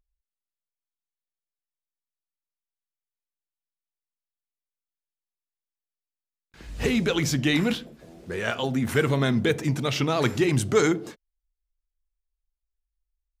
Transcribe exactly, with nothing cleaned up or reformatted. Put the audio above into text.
Hey Belgische gamer, ben jij al die ver van mijn bed internationale games beu?